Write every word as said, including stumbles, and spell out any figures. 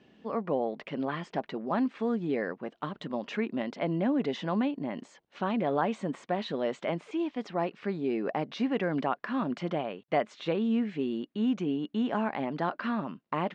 or bold can last up to one full year with optimal treatment and no additional maintenance. Find a licensed specialist and see if it's right for you at Juvederm dot com today. That's J U V E D E R M dot com. Ad